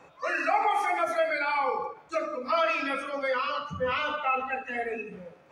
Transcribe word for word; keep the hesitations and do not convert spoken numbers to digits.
उन लोगों से नजरें मिलाओ जो तुम्हारी नजरों में आंख में आंख डालकर कह रही है